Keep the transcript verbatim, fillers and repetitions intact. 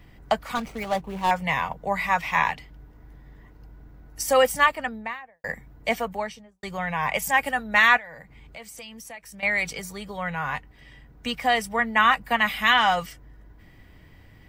a country like we have now or have had. So it's not going to matter if abortion is legal or not. It's not going to matter if same-sex marriage is legal or not, because we're not going to have